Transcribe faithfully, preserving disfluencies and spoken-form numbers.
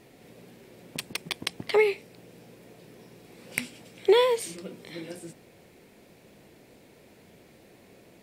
Come here. Vanessa.